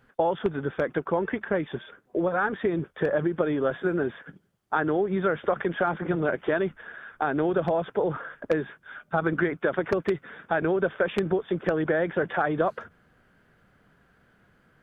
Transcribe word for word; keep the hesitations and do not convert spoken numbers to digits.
Also the defective concrete crisis. What I'm saying to everybody listening is, I know you are stuck in traffic in Letterkenny. I know the hospital is having great difficulty. I know the fishing boats in Killybegs are tied up.